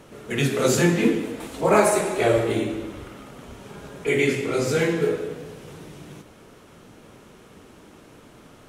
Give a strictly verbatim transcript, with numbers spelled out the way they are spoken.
It is present in thoracic cavity. It is present